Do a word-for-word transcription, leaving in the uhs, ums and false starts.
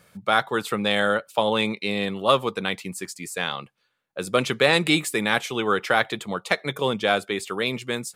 backwards from there, falling in love with the nineteen sixties sound. As a bunch of band geeks, they naturally were attracted to more technical and jazz-based arrangements,